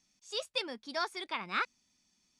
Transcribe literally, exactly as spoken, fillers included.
システム起動するからな。